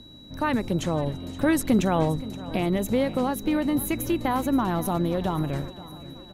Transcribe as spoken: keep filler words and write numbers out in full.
Climate control, cruise control, and this vehicle has fewer than sixty thousand miles on the odometer.